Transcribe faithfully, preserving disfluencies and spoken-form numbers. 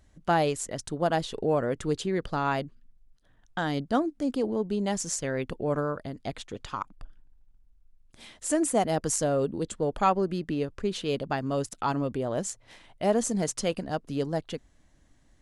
advice as to what I should order, to which he replied, "I don't think it will be necessary to order an extra top." Since that episode, which will probably be appreciated by most automobilists, Edison has taken up the electric